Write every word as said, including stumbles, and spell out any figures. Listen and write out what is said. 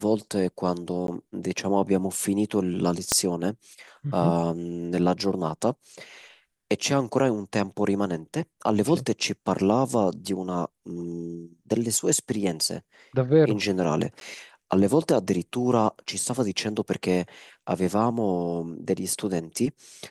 volte quando, diciamo, abbiamo finito la lezione Mhm. uh, nella giornata e c'è ancora un tempo rimanente, alle Sì, volte ci parlava di una, mh, delle sue esperienze in davvero. generale. Alle volte addirittura ci stava dicendo perché avevamo degli studenti